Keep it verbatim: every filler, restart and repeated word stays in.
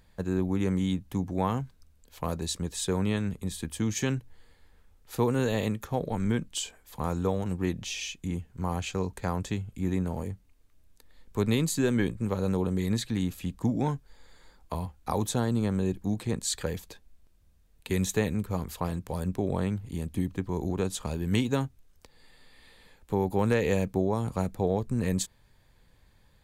af William E. Dubois fra The Smithsonian Institution, fundet af en kobbermønt fra Lawn Ridge i Marshall County, Illinois. På den ene side af mønten var der nogle menneskelige figurer og aftegninger med et ukendt skrift. Genstanden kom fra en brøndboring i en dybde på otteogtredive meter. På grundlag af borerapporten